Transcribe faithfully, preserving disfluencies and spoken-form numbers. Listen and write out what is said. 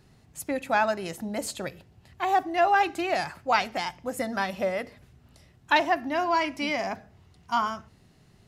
Spirituality is mystery. I have no idea why that was in my head. I have no idea uh,